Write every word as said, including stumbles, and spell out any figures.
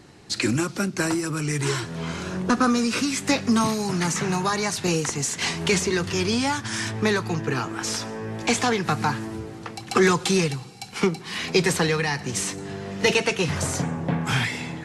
Es que una pantalla, Valeria. Papá, me dijiste no una, sino varias veces que si lo quería, me lo comprabas. Está bien, papá. Lo quiero. Y te salió gratis. ¿De qué te quejas? Ay.